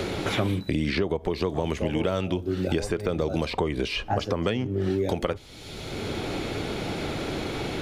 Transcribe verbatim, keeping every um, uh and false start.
E jogo após jogo vamos melhorando e acertando algumas coisas, mas também com